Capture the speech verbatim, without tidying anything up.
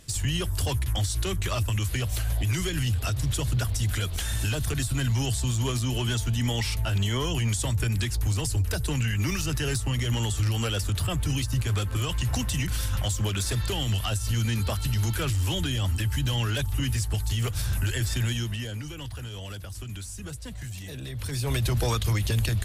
Suir troque en stock afin d'offrir une nouvelle vie à toutes sortes d'articles. La traditionnelle bourse aux oiseaux revient ce dimanche à Niort. Une centaine d'exposants sont attendus. Nous nous intéressons également dans ce journal à ce train touristique à vapeur qui continue en ce mois de septembre à sillonner une partie du bocage vendéen. Et puis dans l'actualité sportive, le F C Neuilly a un nouvel entraîneur en la personne de Sébastien Cuvier. Les prévisions météo pour votre week-end.